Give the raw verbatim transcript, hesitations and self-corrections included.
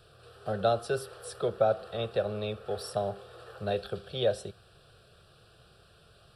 Un dentiste psychopathe interné pour s'en être pris à ses